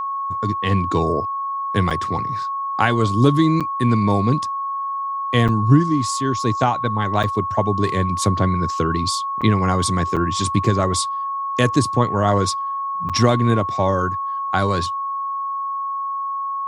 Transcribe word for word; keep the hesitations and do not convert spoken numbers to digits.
an end goal in my twenties. I was living in the moment and really seriously thought that my life would probably end sometime in the thirties, you know, when I was in my thirties, just because I was at this point where I was drugging it up hard. I was